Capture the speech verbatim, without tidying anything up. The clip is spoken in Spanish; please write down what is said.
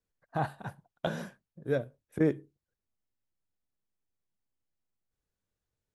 Ya, sí.